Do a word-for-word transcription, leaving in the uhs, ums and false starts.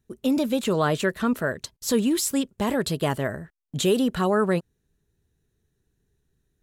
Individualize your comfort so you sleep better together. J D Power ranks